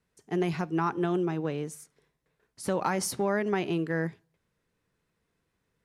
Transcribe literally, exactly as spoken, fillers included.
and they have not known my ways. So I swore in my anger,